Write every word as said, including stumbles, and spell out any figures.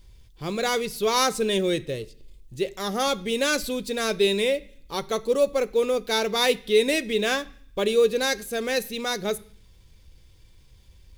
हमरा विश्वास नहि होइत अछि जे अहाँ बिना सूचना देने आ ककरो पर कोनो कार्रवाई केने बिना परियोजनाक समय सीमा घस